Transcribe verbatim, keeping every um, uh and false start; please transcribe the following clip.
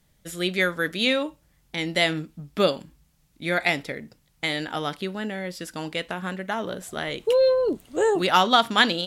Just leave your review and then boom, you're entered. And a lucky winner is just going to get the one hundred dollars. Like, woo, woo. We all love money.